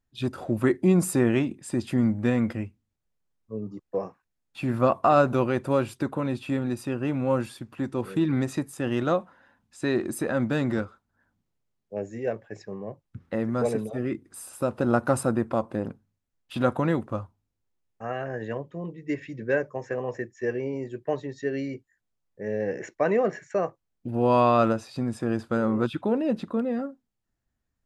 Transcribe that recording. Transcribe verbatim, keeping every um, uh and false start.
J'ai trouvé une série, c'est une dinguerie. On ne dit pas. Tu vas adorer, toi, je te connais, tu aimes les séries, moi je suis plutôt Oui. film, mais cette série-là, c'est, c'est un banger. Vas-y, impressionnant. Et C'est ben, quoi le cette nom? série s'appelle La Casa de Papel. Tu la connais ou pas? Ah, j'ai entendu des feedbacks concernant cette série. Je pense une série euh, espagnole, c'est ça? Voilà, c'est une série espagnole. Oui. Bah, tu connais, tu connais, hein?